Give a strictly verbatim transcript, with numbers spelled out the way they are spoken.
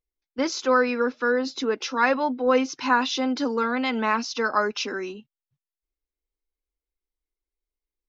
This story refers to a tribal boy's passion to learn and master archery.